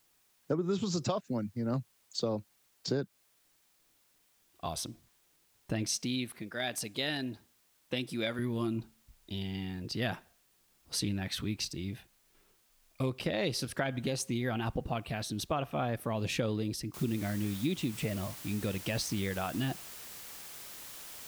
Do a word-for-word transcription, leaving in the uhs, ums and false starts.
that was, this was a tough one, you know? So that's it. Awesome. Thanks, Steve. Congrats again. Thank you, everyone. And yeah, we'll see you next week, Steve. Okay, subscribe to Guest of the Year on Apple Podcasts and Spotify. For all the show links, including our new YouTube channel, you can go to guest of the year dot net.